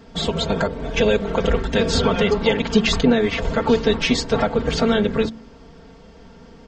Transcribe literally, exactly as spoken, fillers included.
Собственно, как человеку, который пытается смотреть диалектически на вещи, какой-то чисто такой персональный произвол.